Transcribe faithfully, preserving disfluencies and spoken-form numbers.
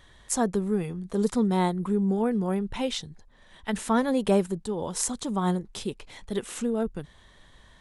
Outside the room, the little man grew more and more impatient, and finally gave the door such a violent kick that it flew open.